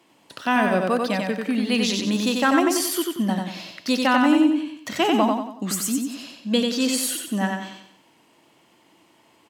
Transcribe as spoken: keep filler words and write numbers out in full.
Tu prends un repas qui est un peu plus léger, mais qui est quand même soutenant, qui est quand même très bon aussi, mais qui est soutenant.